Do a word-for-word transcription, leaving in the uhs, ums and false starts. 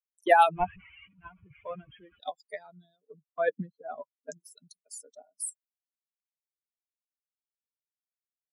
Ja, mache ich nach wie vor natürlich auch gerne und freut mich ja auch, wenn das Interesse da ist.